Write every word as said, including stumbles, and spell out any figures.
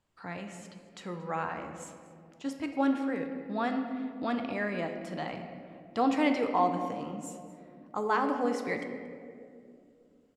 Christ, to rise. Just pick one fruit, one, one area today. Don't try to do all the things. Allow the Holy Spirit to